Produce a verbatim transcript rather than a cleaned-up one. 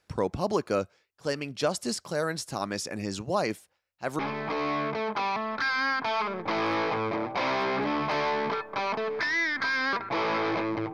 ProPublica, claiming Justice Clarence Thomas and his wife have re-